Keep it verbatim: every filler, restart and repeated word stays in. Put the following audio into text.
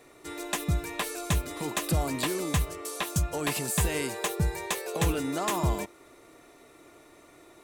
Hooked on you, or you can say all in all.